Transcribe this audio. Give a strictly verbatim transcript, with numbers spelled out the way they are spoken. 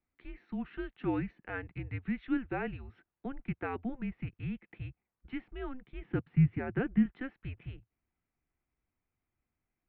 कि social choice and individual values उन किताबों में से एक थी जिसमें उनकी सबसे ज्यादा दिलचस्पी थी।